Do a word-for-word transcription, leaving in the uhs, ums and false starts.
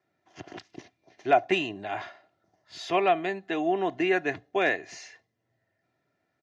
Latina, solamente unos días después.